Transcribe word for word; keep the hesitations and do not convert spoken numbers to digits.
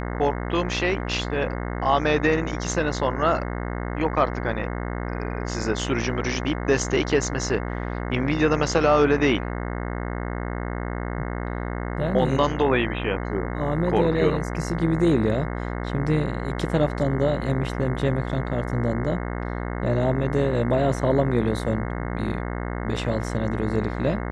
korktuğum şey işte A M D'nin iki sene sonra yok artık hani e, size sürücü mürücü deyip desteği kesmesi. Nvidia'da mesela öyle değil. Yani Ondan dolayı bir şey yapıyorum. A M D öyle Korkuyorum. eskisi gibi değil ya. Şimdi iki taraftan da hem işlemci hem ekran kartından da yani A M D bayağı sağlam geliyor son bir beş altı senedir özellikle.